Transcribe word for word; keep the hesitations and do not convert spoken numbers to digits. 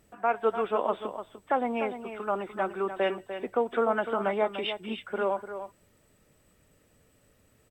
Bardzo dużo osób wcale nie jest uczulonych na gluten, tylko uczulone są na jakieś mikro